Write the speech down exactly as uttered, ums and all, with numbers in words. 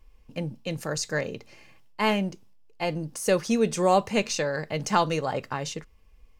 in, in first grade. And, and so he would draw a picture and tell me like, I should